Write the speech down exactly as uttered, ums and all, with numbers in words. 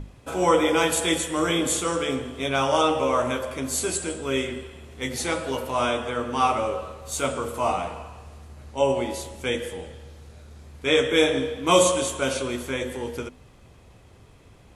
For the United States Marines serving in Al-Anbar have consistently exemplified their motto, Semper Fi, always faithful. They have been most especially faithful to the